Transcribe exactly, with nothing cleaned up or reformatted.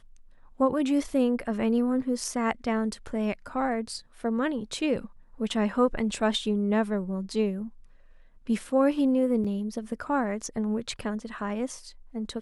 What would you think of anyone who sat down to play at cards for money too, which I hope and trust you never will do, before he knew the names of the cards and which counted highest and took